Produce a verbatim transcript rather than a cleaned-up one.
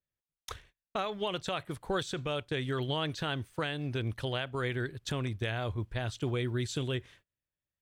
I want to talk, of course, about uh, your longtime friend and collaborator, Tony Dow, who passed away recently.